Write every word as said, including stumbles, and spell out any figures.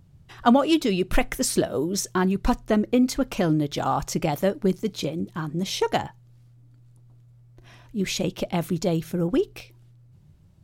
And what you do, you prick the sloes and you put them into a kilner jar together with the gin and the sugar. You shake it every day for a week.